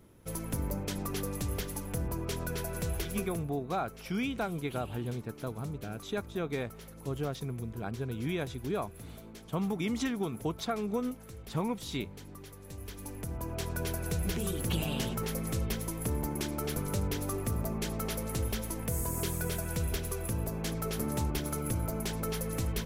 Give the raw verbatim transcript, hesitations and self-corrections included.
위기경보가 주의 단계가 발령이 됐다고 합니다. 취약지역에 거주하시는 분들 안전에 유의하시고요. 전북 임실군, 고창군, 정읍시